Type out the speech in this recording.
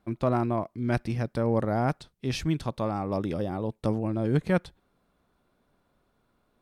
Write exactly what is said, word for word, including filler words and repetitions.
talán a Meti Heteorrát, és mintha talán Lali ajánlotta volna őket.